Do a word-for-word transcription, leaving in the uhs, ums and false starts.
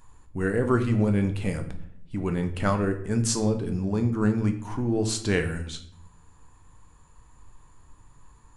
Wherever he went in camp, he would encounter insolent and lingeringly cruel stares.